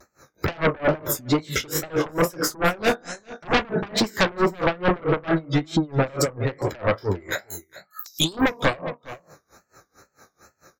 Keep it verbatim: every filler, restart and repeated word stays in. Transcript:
prawo do adopcji dzieci przez stany homoseksualne, ale naciskam na uznawanie mordowania dzieci nienarodzonych jako prawa człowieka. I mimo to